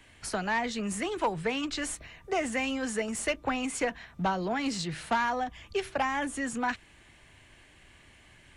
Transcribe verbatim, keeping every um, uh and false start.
Personagens envolventes, desenhos em sequência, balões de fala e frases marcantes.